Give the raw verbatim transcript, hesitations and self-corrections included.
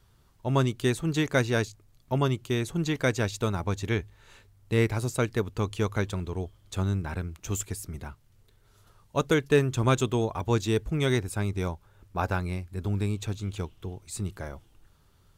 어머니께 손질까지 하시, 어머니께 손질까지 하시던 아버지를 네 다섯 살 때부터 기억할 정도로 저는 나름 조숙했습니다. 어떨 땐 저마저도 아버지의 폭력의 대상이 되어 마당에 내동댕이 쳐진 기억도 있으니까요.